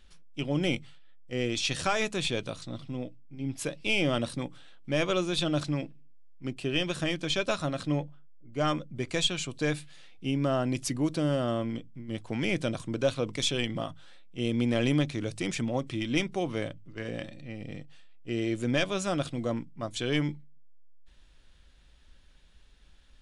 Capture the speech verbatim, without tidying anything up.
עירוני, שחי את השטח, אנחנו נמצאים, אנחנו, מעבר לזה שאנחנו מכירים וחיים את השטח, אנחנו גם בקשר שוטף עם הנציגות המקומית, אנחנו בדרך כלל בקשר עם המנהלים הקהילתיים שמאוד פעילים פה, ו, ו, ומעבר לזה אנחנו גם מאפשרים